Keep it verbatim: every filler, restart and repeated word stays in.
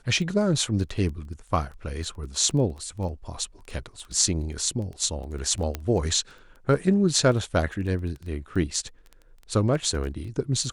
As she glanced from the table to the fireplace, where the smallest of all possible kettles was singing a small song in a small voice, her inward satisfaction evidently increased, so much so indeed that Missus